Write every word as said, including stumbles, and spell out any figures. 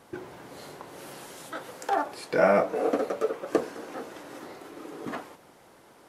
Stop.